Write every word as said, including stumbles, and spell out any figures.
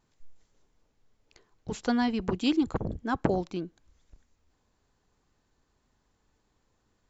установи будильник на полдень